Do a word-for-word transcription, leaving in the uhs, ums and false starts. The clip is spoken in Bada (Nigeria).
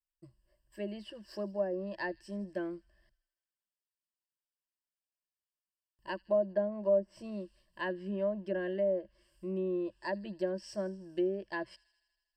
Felício foi boaim atim dan. Akpo dan gosim avion grand lé ni Abidjan centre B